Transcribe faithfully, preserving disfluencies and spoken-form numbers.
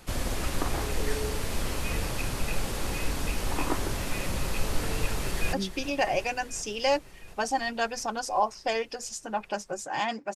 Ein Spiegel der eigenen Seele, was einem da besonders auffällt, das ist dann auch das, was ein, was